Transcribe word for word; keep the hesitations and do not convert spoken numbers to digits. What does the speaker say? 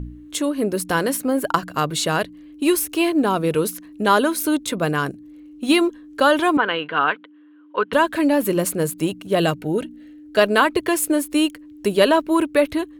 چھُ ہندوستانس منٛز اکھ آبشار یُس کینٛہہ ناوِ روٚس نالَو سۭتۍ چھُ بنان یِم کلرامانئی گھاٹ، اتراکھنڈا ضلعس نزدیٖک یلاپور، کرناٹکس نزدیٖک تہٕ یلاپور پٮ۪ٹھٕ۔